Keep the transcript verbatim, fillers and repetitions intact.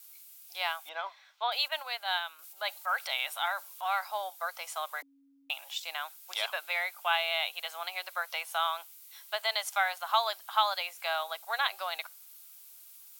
Yeah. You know? Well, even with, um, like, birthdays, our our whole birthday celebration changed, you know? We yeah. keep it very quiet. He doesn't want to hear the birthday song. But then as far as the hol- holidays go, like, we're not going to